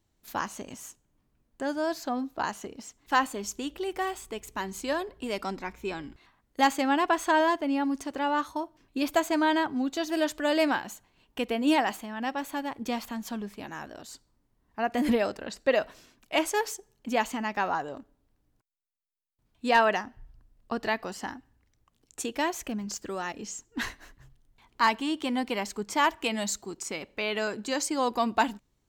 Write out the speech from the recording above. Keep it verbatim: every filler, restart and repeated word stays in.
Fases. Todos son fases. Fases cíclicas de expansión y de contracción. La semana pasada tenía mucho trabajo y esta semana muchos de los problemas que tenía la semana pasada ya están solucionados. Ahora tendré otros, pero esos ya se han acabado. Y ahora, otra cosa. Chicas que menstruáis. Aquí quien no quiera escuchar, que no escuche, pero yo sigo compartiendo.